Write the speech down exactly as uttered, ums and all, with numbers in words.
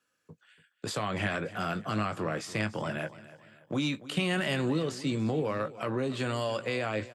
The song had an unauthorized sample in it. We can and will see more original A I